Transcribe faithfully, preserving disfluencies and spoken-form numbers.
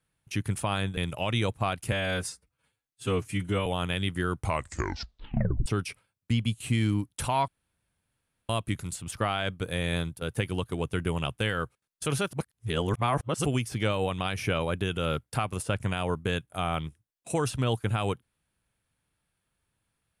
which you can find in audio podcast. So if you go on any of your podcasts, search B B Q Talk up, you can subscribe and uh, take a look at what they're doing out there. So to set the a couple weeks ago on my show, I did a top of the second hour bit on horse milk and how it